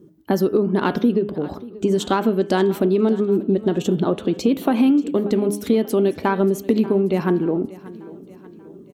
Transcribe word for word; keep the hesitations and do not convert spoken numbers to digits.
Also irgendeine Art Regelbruch. Diese Strafe wird dann von jemandem mit einer bestimmten Autorität verhängt und demonstriert so eine klare Missbilligung der Handlung.